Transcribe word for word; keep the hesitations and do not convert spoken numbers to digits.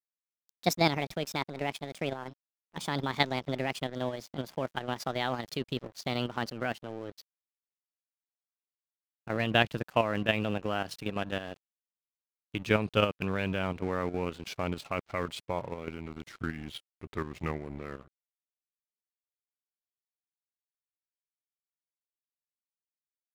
Just then I heard a twig snap in the direction of the tree line. I shined my headlamp in the direction of the noise, and was horrified when I saw the outline of two people standing behind some brush in the woods. I ran back to the car and banged on the glass to get my dad. He jumped up and ran down to where I was and shined his high-powered spotlight into the trees, but there was no one there.